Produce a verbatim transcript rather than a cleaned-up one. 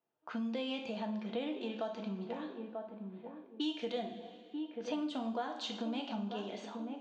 군대에 대한 글을 읽어드립니다. 이 글은 생존과 죽음의 경계에서